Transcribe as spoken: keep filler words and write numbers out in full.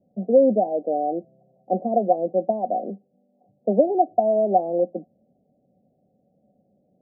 blue diagram on how to wind your bobbin. So we're going to follow along with the